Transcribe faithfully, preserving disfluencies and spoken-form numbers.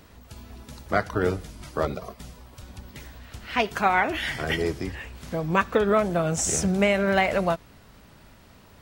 Mackerel rundown. Hi, Carl. Hi, Nathy. The mackerel rundown yeah. smell like the one.